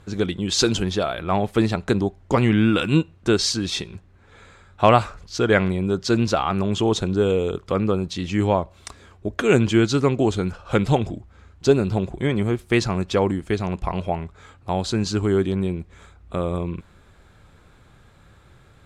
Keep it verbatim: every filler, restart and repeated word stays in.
这个领域生存下来，然后分享更多关于人的事情。好啦，这两年的挣扎浓缩成这短短的几句话，我个人觉得这段过程很痛苦，真的很痛苦，因为你会非常的焦虑，非常的彷徨，然后甚至会有一点点呃